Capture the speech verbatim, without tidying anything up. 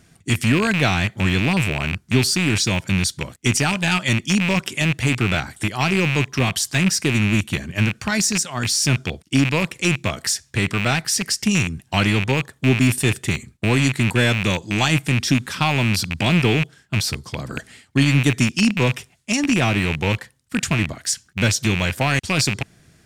If you're a guy or you love one, you'll see yourself in this book. It's out now in ebook and paperback. The audiobook drops Thanksgiving weekend, and the prices are simple. Ebook, eight bucks. Paperback, sixteen. Audiobook will be fifteen. Or you can grab the Life in Two Columns bundle. I'm so clever. Where you can get the ebook and the audiobook for twenty bucks. Best deal by far. Plus a